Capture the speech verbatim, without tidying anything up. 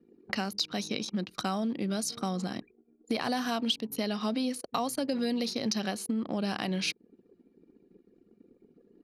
Podcast spreche ich mit Frauen übers Frausein. Sie alle haben spezielle Hobbys, außergewöhnliche Interessen oder eine